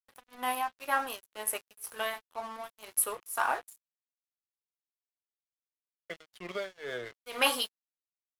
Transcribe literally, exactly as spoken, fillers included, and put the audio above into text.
También había pirámides, pensé que solo eran como en el sur, ¿sabes? En el sur de... De México.